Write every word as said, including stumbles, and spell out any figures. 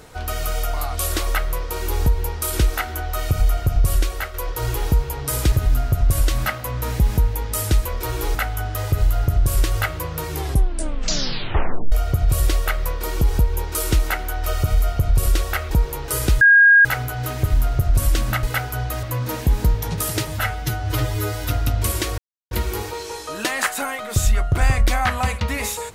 I ain't gonna see a bad guy like this.